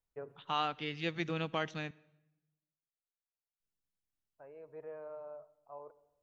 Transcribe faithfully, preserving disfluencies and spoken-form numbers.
हाँ, केजीएफ भी दोनों पार्ट्स में। सही है फिर। अ, और